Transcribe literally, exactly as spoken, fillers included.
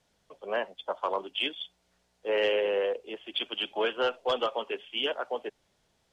né, a gente está falando disso, é, esse tipo de coisa, quando acontecia, acontecia